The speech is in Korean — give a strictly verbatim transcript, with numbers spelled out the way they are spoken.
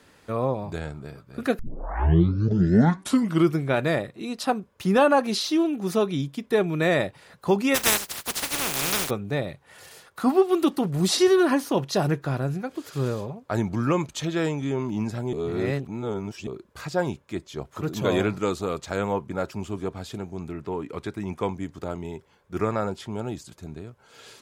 네, 네, 네. 그러니까 옳든 그러든 간에 이게 참 비난하기 쉬운 구석이 있기 때문에 거기에 대해서 책임을 묻는 건데 그 부분도 또 무시를 할 수 없지 않을까라는 생각도 들어요. 아니 물론 최저임금 인상이 네. 파장이 있겠죠. 그렇죠. 그러니까 예를 들어서 자영업이나 중소기업 하시는 분들도 어쨌든 인건비 부담이 늘어나는 측면은 있을 텐데요.